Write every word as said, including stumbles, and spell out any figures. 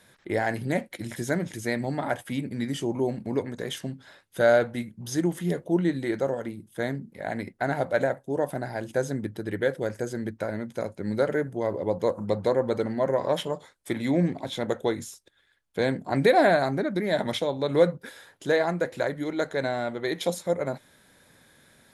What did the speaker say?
يعني هناك التزام التزام، هم عارفين ان دي شغلهم ولقمة عيشهم، فبيبذلوا فيها كل اللي يقدروا عليه. فاهم؟ يعني انا هبقى لاعب كورة، فانا هلتزم بالتدريبات وهلتزم بالتعليمات بتاعة المدرب، وهبقى بتدر- بتدرب بدل المرة عشرة في اليوم عشان ابقى كويس. فاهم؟ عندنا عندنا الدنيا ما شاء الله. الواد تلاقي عندك لعيب يقول لك انا ما بقيتش اسهر، انا